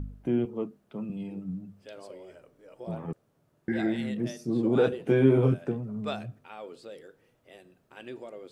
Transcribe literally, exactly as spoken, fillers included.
hotung. Is that all you have? Yeah, well, yeah, and, and so I didn't know that, but I was there, and I knew what I was